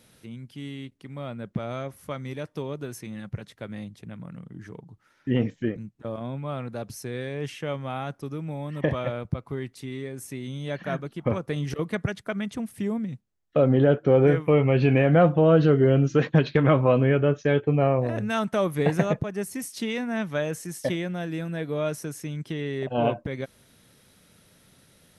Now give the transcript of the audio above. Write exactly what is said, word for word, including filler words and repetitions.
Sim, que, que, mano, é pra família toda, assim, né, praticamente, né, mano, o jogo. Sim, sim. Então, mano, dá pra você chamar todo mundo pra, pra curtir, assim, e acaba que, pô, tem jogo que é praticamente um filme. Família toda, pô, imaginei a minha avó jogando isso aí. Acho que a minha avó não ia dar certo, não, É, mano. não, talvez ela pode assistir, né? Vai assistindo ali um negócio assim que, pô, Ah, pegar